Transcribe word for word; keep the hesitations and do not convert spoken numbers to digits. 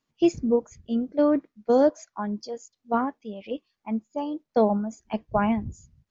His books include works on just war theory and Saint Thomas Aquinas.